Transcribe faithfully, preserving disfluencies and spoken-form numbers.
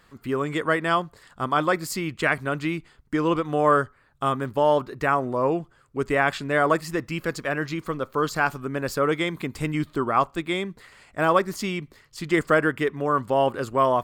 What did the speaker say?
feeling it right now. Um, I'd like to see Jack Nunge be a little bit more um, involved down low with the action there. I'd like to see that defensive energy from the first half of the Minnesota game continue throughout the game. And I'd like to see C J Frederick get more involved as well